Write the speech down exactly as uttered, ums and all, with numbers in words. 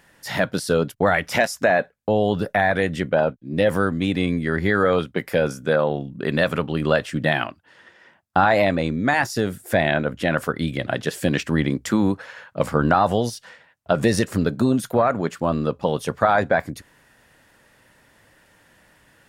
episodes where I test that old adage about never meeting your heroes because they'll inevitably let you down. I am a massive fan of Jennifer Egan. I just finished reading two of her novels, A Visit from the Goon Squad, which won the Pulitzer Prize back in